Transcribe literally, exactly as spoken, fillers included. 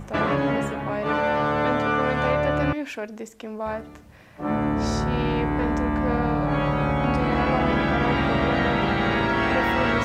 mi se pare. Pentru că mentalitatea nu e ușor de schimbat și pentru că, în general, oamenii care au probleme refuză